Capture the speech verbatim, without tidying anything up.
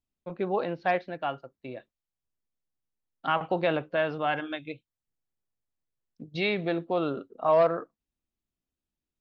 क्योंकि वो इंसाइट्स निकाल सकती है। आपको क्या लगता है इस बारे में कि? जी बिल्कुल। और